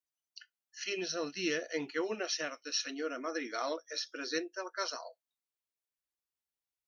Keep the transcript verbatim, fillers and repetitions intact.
Fins el dia en què una certa senyora Madrigal es presenta al casal.